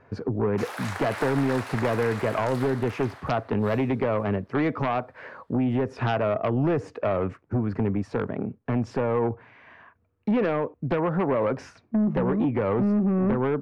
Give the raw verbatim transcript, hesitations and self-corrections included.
would get their meals together, get all of their dishes prepped and ready to go. And at three o'clock, we just had a, a list of who was going to be serving. And so, you know, there were heroics, mm-hmm. there were egos, mm-hmm. there were